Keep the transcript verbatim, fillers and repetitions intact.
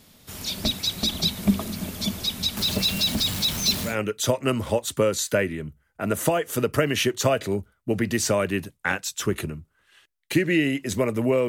Round at Tottenham Hotspur Stadium, and the fight for the Premiership title will be decided at Twickenham. Q B E is one of the world's